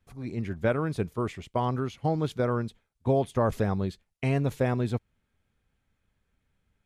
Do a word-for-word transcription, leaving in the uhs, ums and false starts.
injured veterans and first responders, homeless veterans, Gold Star families, and the families of